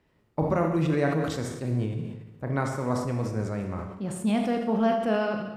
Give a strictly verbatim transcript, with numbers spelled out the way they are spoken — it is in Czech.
opravdu žili jako křesťani, tak nás to vlastně moc nezajímá. Jasně, to je pohled